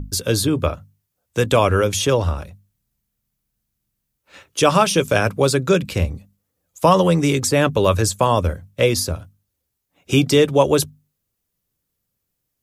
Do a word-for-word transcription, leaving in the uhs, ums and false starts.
Azubah, the daughter of Shilhi. Jehoshaphat was a good king, following the example of his father, Asa. He did what was